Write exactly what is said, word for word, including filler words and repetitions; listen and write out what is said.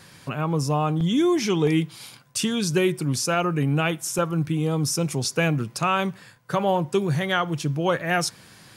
on Amazon, usually Tuesday through Saturday night, seven p m Central Standard Time. Come on through, hang out with your boy, ask